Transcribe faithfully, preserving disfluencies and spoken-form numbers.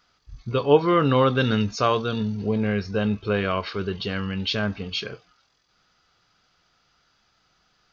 The overall northern and southern winners then play off for the German championship.